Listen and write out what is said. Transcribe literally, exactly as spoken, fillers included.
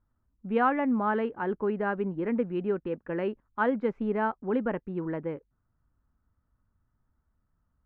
வியாழன் மாலை அல்-கொய்தாவின் இரண்டு வீடியோ டேப்களை அல் ஜசீரா ஒளிபரப்பியுள்ளது.